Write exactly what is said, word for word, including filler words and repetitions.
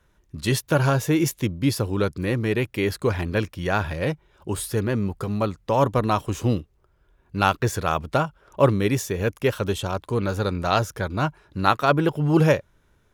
جس طرح سے اس طبی سہولت نے میرے کیس کو ہینڈل کیا ہے اس سے میں مکمل طور پر ناخوش ہوں۔ ناقص رابطہ اور میری صحت کے خدشات کو نظر انداز کرنا ناقابل قبول ہے۔